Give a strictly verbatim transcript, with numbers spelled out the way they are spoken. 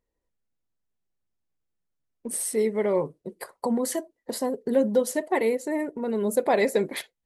Sí, pero c- ¿cómo se, o sea, los dos se parecen? Bueno, no se parecen,